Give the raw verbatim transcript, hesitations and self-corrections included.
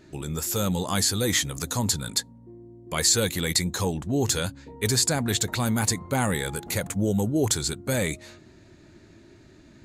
in the thermal isolation of the continent. By circulating cold water, it established a climatic barrier that kept warmer waters at bay,